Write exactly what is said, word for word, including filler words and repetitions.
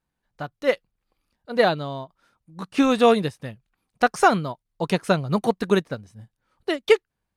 経って、であの球場にですねたくさんのお客さんが残ってくれてたんですね。で結